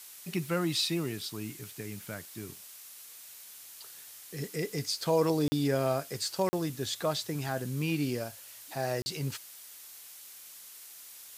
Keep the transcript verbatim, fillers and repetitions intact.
take it very seriously if they in fact do. It, it's totally, uh, it's totally disgusting how the media has informed